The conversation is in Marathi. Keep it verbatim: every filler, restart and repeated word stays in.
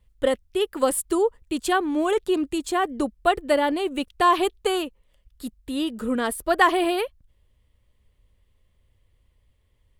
प्रत्येक वस्तू तिच्या मूळ किंमतीच्या दुप्पट दराने विकताहेत ते. किती घृणास्पद आहे हे.